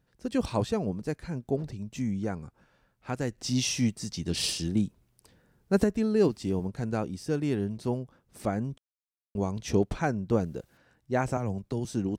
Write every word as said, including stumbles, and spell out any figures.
这就好像我们在看宫廷剧一样啊，他在积蓄自己的实力。那在第六节，我们看到以色列人中凡王求判断的，押沙龙都是如